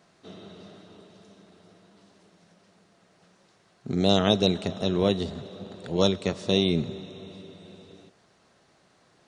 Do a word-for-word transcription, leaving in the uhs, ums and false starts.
ما عدا الوجه والكفين